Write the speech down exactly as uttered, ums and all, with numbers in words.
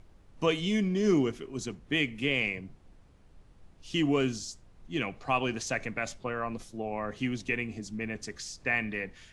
But you knew if it was a big game, he was, you know, probably the second best player on the floor. He was getting his minutes extended.